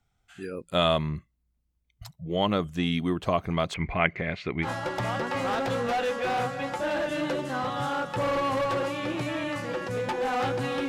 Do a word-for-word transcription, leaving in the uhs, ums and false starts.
Yep. Um, one of the, we were talking about some podcasts that we...